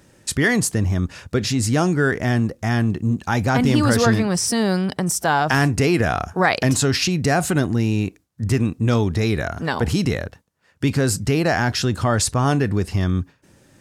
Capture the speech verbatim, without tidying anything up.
experienced than him, but she's younger, and and I got and the impression he was working with Soong and stuff and Data, right? And so she definitely didn't know Data, no, but he did, because Data actually corresponded with him